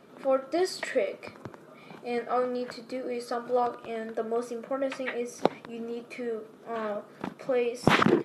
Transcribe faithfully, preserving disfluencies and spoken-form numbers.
For this trick, and all you need to do is sunblock, and the most important thing is you need to uh, place